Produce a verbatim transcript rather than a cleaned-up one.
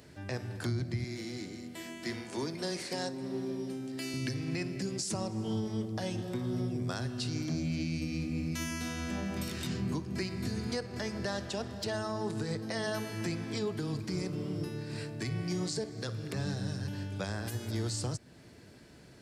Em cứ đi tìm vui nơi khác, đừng nên thương xót anh mà chi. Cuộc tình thứ nhất anh đã chót trao về em, tình yêu đầu tiên, tình yêu rất đậm đà và nhiều xót.